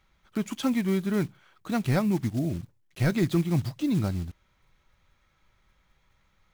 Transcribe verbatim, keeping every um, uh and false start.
그래서 초창기 노예들은 그냥 계약 노비고 계약의 일정 기간 묶인 인간이에요.